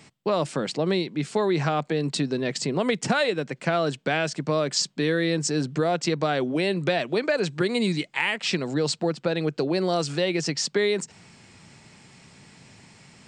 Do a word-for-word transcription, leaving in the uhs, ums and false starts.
Well, first, let me before we hop into the next team, let me tell you that the college basketball experience is brought to you by WynnBET. WynnBET is bringing you the action of real sports betting with the Wynn Las Vegas experience.